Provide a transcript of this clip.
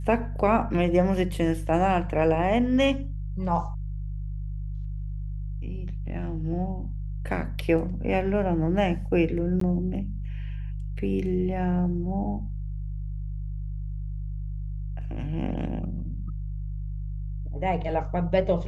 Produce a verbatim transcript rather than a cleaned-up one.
Sta qua, vediamo se ce ne sta un'altra, la N. No, Pigliamo, cacchio, e allora non è quello il nome. Pigliamo, eh, dai, che l'alfabeto